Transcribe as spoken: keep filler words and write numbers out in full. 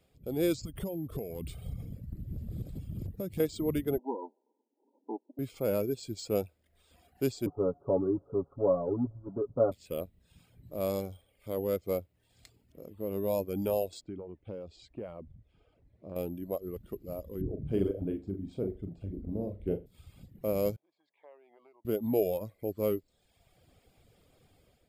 And here's the Concord. Okay, so what are you going to grow? Well, to be fair, this is a, this is a comic as well. This is a bit better. Uh, however, I've got a rather nasty lot of pear scab, and you might be able to cook that or, or peel it and eat it. You certainly couldn't take it to market. Uh, this is carrying a little bit more, although